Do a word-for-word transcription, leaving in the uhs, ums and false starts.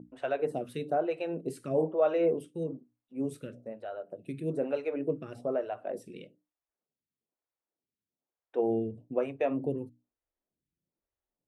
धर्मशाला के हिसाब से ही था, लेकिन स्काउट वाले उसको यूज करते हैं ज्यादातर क्योंकि वो जंगल के बिल्कुल पास वाला इलाका है इसलिए। तो वहीं पे हमको रुक